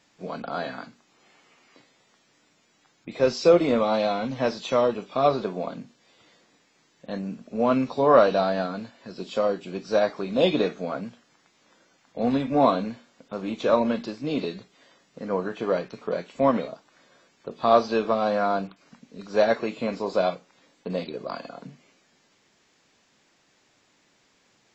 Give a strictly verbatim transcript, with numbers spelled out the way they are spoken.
one ion. Because sodium ion has a charge of positive one, and one chloride ion has a charge of exactly negative one, only one of each element is needed in order to write the correct formula. The positive ion exactly cancels out the negative ion.